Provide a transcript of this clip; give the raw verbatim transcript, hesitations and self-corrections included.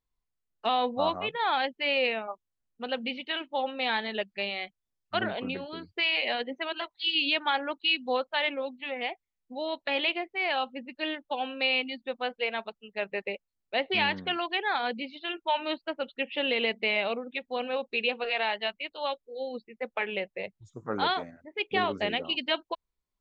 अ, हाँ वो भी हाँ, ना ऐसे अ, मतलब डिजिटल फॉर्म में आने लग गए हैं। और बिल्कुल न्यूज बिल्कुल। से अ, जैसे मतलब कि ये मान लो कि बहुत सारे लोग जो है वो पहले कैसे फिजिकल फॉर्म में न्यूज़पेपर्स लेना पसंद करते थे, वैसे ही आजकल हम्म। लोग है ना डिजिटल फॉर्म में उसका सब्सक्रिप्शन ले लेते हैं और उनके फोन में वो पीडीएफ वगैरह आ जाती है तो आप वो उसी से पढ़ लेते हैं। उसको पढ़ लेते अ, हैं। जैसे क्या बिल्कुल होता है सही ना कहा। कि जब